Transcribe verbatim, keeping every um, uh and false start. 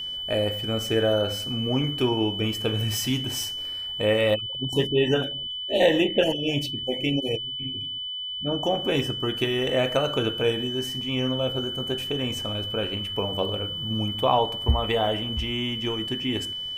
é, financeiras muito bem estabelecidas, é, com certeza, é, literalmente, para quem não é rico, não compensa, porque é aquela coisa, para eles esse dinheiro não vai fazer tanta diferença, mas pra gente, pô, é um valor muito alto para uma viagem de, de oito dias.